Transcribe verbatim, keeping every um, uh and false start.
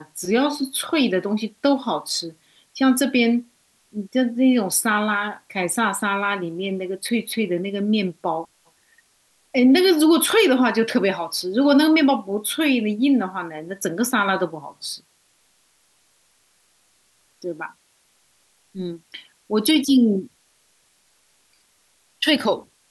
只要是脆的东西都好吃。像这边，你这那种沙拉，凯撒沙拉里面那个脆脆的那个面包，哎，那个如果脆的话就特别好吃，如果那个面包不脆的硬的话呢，那整个沙拉都不好吃，对吧？嗯，我最近脆口，